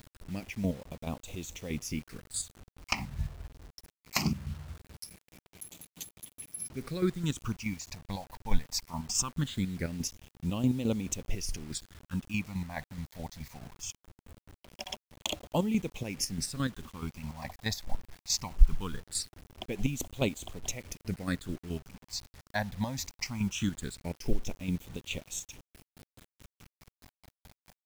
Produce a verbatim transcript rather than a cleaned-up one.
much more about his trade secrets. The clothing is produced to block bullets from submachine guns, nine millimeter pistols, and even Magnum forty-fours. Only the plates inside the clothing, like this one, stop the bullets, but these plates protect the vital organs, and most trained shooters are taught to aim for the chest.